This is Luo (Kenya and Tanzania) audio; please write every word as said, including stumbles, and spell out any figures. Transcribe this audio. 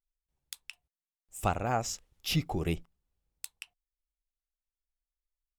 Farasy chicorée.